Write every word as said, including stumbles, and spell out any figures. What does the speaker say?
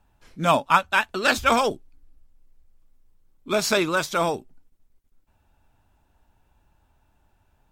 No, I, I, Lester Holt. Let's say Lester Holt.